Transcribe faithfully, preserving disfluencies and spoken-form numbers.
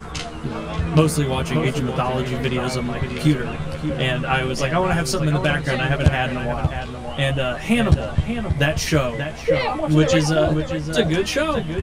mostly watching ancient mythology videos on my computer, and I was like, I want to have something in the background I haven't had in a while. And uh, Hannibal, that show, which is a, which is a good show.